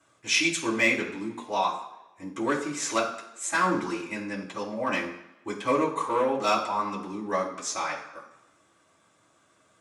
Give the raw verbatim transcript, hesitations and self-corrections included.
The sheets were made of blue cloth, and Dorothy slept soundly in them till morning, with Toto curled up on the blue rug beside her.